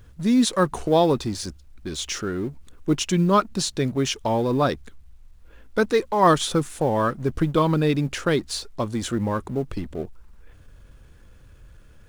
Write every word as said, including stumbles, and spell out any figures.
These are qualities, it is true, which do not distinguish all alike, but they are so far the predominating traits of these remarkable people